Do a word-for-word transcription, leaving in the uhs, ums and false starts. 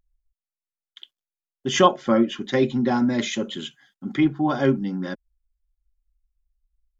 The shop folks were taking down their shutters and people were opening their